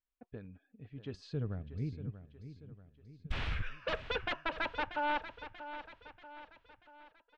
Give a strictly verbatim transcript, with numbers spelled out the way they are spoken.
happen if you just sit around waiting?